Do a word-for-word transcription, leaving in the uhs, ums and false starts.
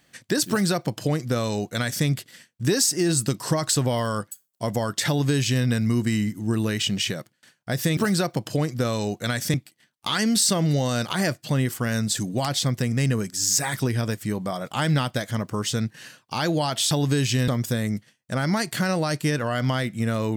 This brings up a point, though, and I think this is the crux of our of our television and movie relationship. I think it brings up a point, though, and I think I'm someone, I have plenty of friends who watch something, they know exactly how they feel about it. I'm not that kind of person. I watch television, something, and I might kind of like it, or I might, you know,